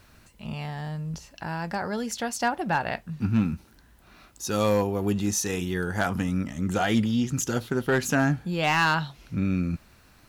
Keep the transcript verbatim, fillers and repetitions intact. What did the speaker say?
and I uh, got really stressed out about it. Mm-hmm. So what would you say, you're having anxiety and stuff for the first time? Yeah. Mm.